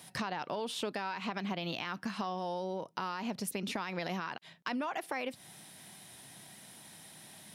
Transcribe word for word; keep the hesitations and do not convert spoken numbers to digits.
cut out all sugar. I haven't had any alcohol. I have just been trying really hard. I'm not afraid of